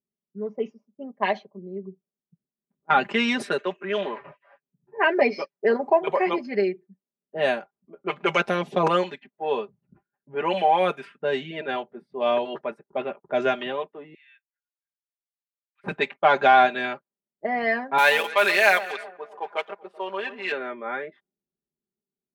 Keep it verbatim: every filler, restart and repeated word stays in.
Não sei se isso se encaixa comigo. Ah, que isso, é teu primo. Ah, mas eu não como meu, carne meu, direito. É, meu, meu pai tava falando que, pô, virou moda isso daí, né? O pessoal fazer casamento e você tem que pagar, né? É. Aí eu falei, é, pô, se fosse qualquer outra pessoa eu não iria, né? Mas